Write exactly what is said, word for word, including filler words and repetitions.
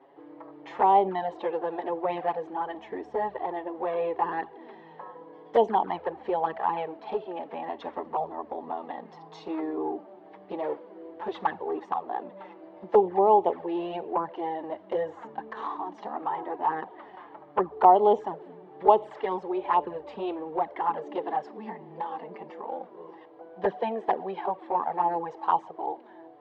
try and minister to them in a way that is not intrusive and in a way that does not make them feel like I am taking advantage of a vulnerable moment to, you know, push my beliefs on them. The world that we work in is a constant reminder that regardless of what skills we have as a team and what God has given us, we are not in control. The things that we hope for are not always possible,